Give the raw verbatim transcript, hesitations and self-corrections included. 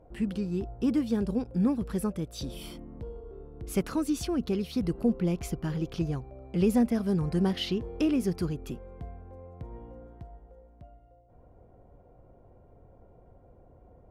publiés et deviendront non représentatifs. Cette transition est qualifiée de complexe par les clients, les intervenants de marché et les autorités.